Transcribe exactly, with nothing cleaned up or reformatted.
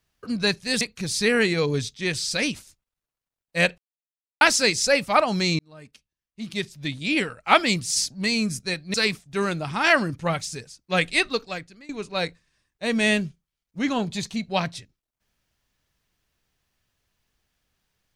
that this Nick Caserio is just safe. And I say safe, I don't mean like he gets the year. I mean means that safe during the hiring process. Like it looked like to me was like, hey man, we're going to just keep watching.